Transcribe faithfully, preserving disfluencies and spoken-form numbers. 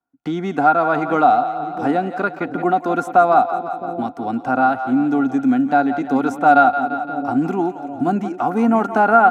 TV ಧಾರಾವಾಹಿಗಳ ಭಯಂಕರ ಕೆಟ್ಟ ಗುಣ ತೋರಿಸ್ತಾವ ಮತ್ತು ಒಂಥರ ಹಿಂದುಳಿದಿದ್ ಮೆಂಟಾಲಿಟಿ ತೋರಿಸ್ತಾರ. ಅಂದ್ರೂ ಮಂದಿ ಅವೇ ನೋಡ್ತಾರ.